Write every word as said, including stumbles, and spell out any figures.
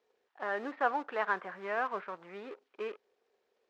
Heu, nous savons que l'air intérieur aujourd'hui est